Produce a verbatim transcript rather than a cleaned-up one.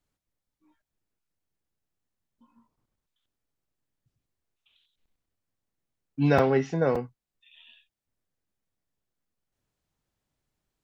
Não, esse não.